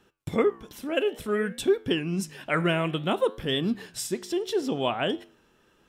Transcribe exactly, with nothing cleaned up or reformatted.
Poop threaded through two pins around another pin six inches away.